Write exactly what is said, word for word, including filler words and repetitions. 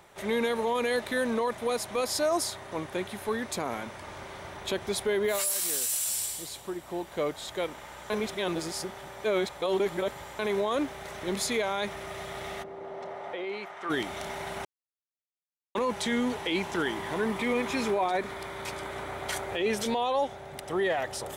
Good afternoon, everyone. Eric here in Northwest Bus Sales. I want to thank you for your time. Check this baby out right here. This is a pretty cool coach. It's got a nice gun. This is ninety-one M C I A three. one oh two A three. one hundred two inches wide. A is the model, three axle.